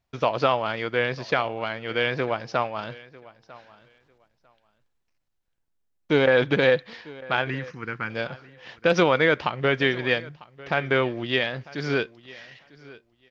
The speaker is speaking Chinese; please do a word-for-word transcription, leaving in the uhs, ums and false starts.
是早上玩，有的人是下午玩，有的人是晚上玩。对对，蛮离谱的，反正。但是我那个堂哥就有点贪得无厌，就是